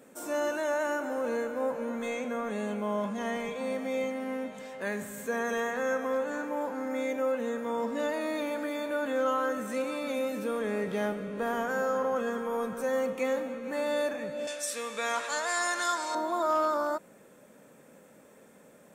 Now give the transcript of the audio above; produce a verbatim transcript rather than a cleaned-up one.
السلام المؤمن المهيمن السلام المؤمن المهيمن العزيز الجبار المتكبر سبحان الله.